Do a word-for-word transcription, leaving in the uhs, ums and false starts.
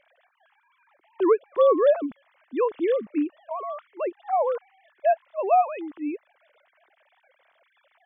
Through its program, you'll hear beats on Earth like ours, that's allowing the